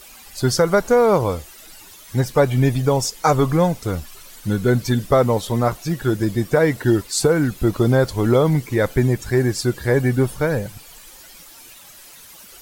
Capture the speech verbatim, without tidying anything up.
Ce Salvatore, n'est-ce pas d'une évidence aveuglante? Ne donne-t-il pas dans son article des détails que seul peut connaître l'homme qui a pénétré les secrets des deux frères?